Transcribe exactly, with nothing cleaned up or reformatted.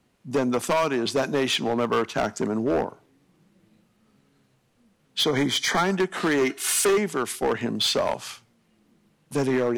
then the thought is that nation will never attack them in war. So he's trying to create favor for himself that he already